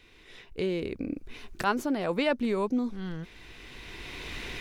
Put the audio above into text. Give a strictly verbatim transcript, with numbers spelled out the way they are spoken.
Øh, grænserne er jo ved at blive åbnet. Mm.